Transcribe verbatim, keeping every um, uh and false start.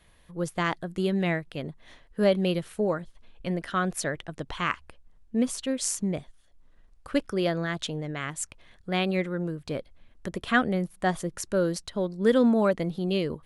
was that of the American who had made a fourth in the concert of the pack, Mister Smith. Quickly unlatching the mask, Lanyard removed it, but the countenance thus exposed told little more than he knew.